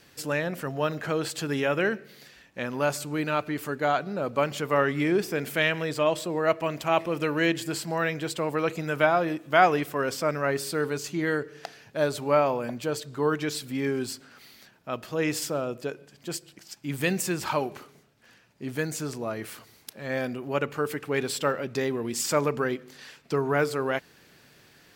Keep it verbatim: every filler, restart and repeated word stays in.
land from one coast to the other. And lest we not be forgotten, a bunch of our youth and families also were up on top of the ridge this morning, just overlooking the valley, valley for a sunrise service here as well. And just gorgeous views, a place uh, that just evinces hope, evinces life. And what a perfect way to start a day where we celebrate the resurrection.